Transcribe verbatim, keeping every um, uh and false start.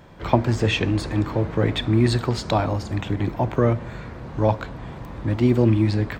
Compositions incorporate musical styles including opera, rock, medieval music,